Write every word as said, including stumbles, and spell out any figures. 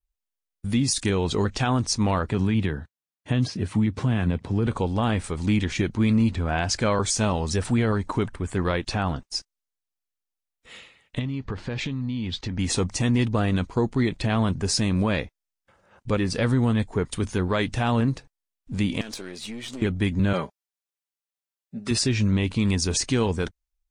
These skills or talents mark a leader. Hence, if we plan a political life of leadership, we need to ask ourselves if we are equipped with the right talents. Any profession needs to be subtended by an appropriate talent the same way. But is everyone equipped with the right talent? The answer is usually a big no. Decision-making is a skill that